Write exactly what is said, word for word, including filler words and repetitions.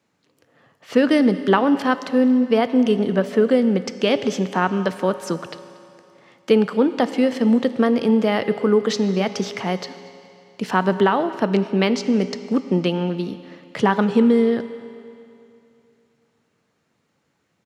Vögel mit blauen Farbtönen werden gegenüber Vögeln mit gelblichen Farben bevorzugt. Den Grund dafür vermutet man in der ökologischen Wertigkeit. Die Farbe Blau verbinden Menschen mit guten Dingen wie klarem Himmel